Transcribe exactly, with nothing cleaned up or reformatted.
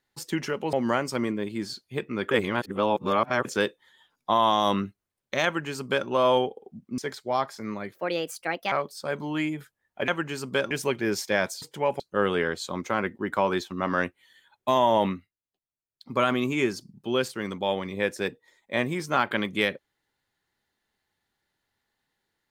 two triples, home runs. I mean, the, he's hitting the he might develop that up. That's it. Um, average is a bit low. Six walks and like forty-eight strikeouts, I believe. Average is a bit. Just looked at his stats. twelve earlier, so I'm trying to recall these from memory. Um, but I mean, he is blistering the ball when he hits it, and he's not going to get